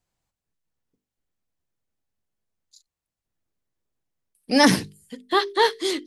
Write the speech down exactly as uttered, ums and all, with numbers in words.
那